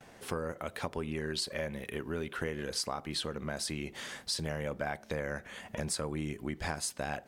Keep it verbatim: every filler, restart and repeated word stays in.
for a couple years, and it, it really created a sloppy, sort of messy scenario back there. And so we, we passed that